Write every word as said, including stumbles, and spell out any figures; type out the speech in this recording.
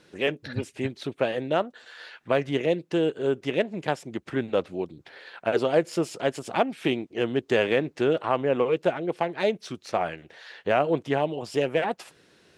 Rentensystem zu verändern, weil die Rente äh, die Rentenkassen geplündert wurden. Also, als es als es anfing, äh, mit der Rente, haben ja Leute angefangen einzuzahlen, ja? Und die haben auch sehr wertvolle